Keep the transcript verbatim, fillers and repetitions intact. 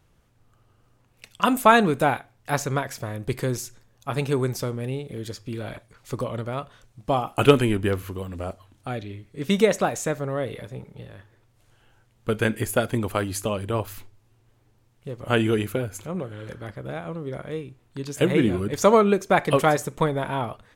I'm fine with that as a Max fan because I think he'll win so many, it'll just be like forgotten about. But I don't think he'll be ever forgotten about. I do. If he gets like seven or eight, I think, yeah. But then it's that thing of how you started off. Yeah, but how you got your first. I'm not going to look back at that. I'm going to be like, hey, you're just a Everybody hater. Would. If someone looks back and Up tries to point that out,